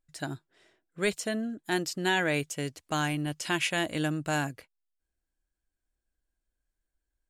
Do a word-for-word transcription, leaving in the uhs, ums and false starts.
Written and narrated by Natasha Illenberg.